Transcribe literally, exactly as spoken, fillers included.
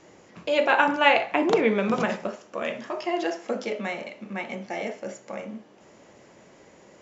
eh but I'm like I need to remember my first point how can I just forget my my entire first point